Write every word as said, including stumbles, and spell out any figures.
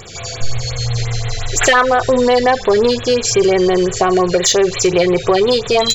Самая умная на планете Вселенная, на самой большой вселенной планете.